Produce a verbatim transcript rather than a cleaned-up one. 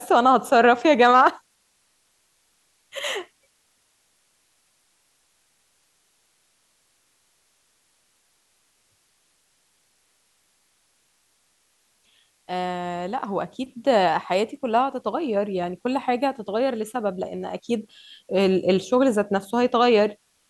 وانا هتصرف يا جماعة. آه لا، هو اكيد حياتي كلها هتتغير، يعني كل حاجة هتتغير لسبب، لان اكيد ال- الشغل ذات نفسه هيتغير.